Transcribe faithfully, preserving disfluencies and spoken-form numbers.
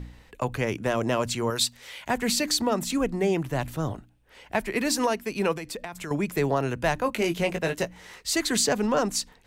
Okay, now now it's yours. After six months, you had named that phone. After it isn't like that, you know, they t- after a week they wanted it back. Okay, you can't get that. Att- six or seven months,